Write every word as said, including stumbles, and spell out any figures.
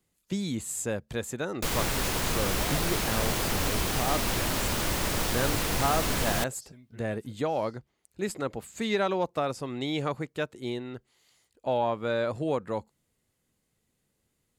vicepresident faktiskt för B L K Podcast. Den podcast där jag lyssnar på fyra låtar som ni har skickat in av eh, hårdrock